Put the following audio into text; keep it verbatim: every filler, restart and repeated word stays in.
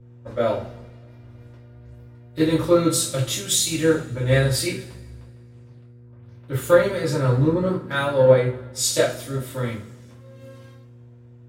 or bell. It includes a two-seater banana seat. The frame is an aluminum alloy step-through frame.